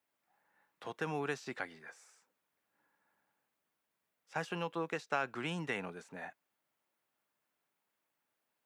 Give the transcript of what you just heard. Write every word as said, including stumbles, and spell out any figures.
とても嬉しい限りです。最初にお届けしたグリーンデイのですね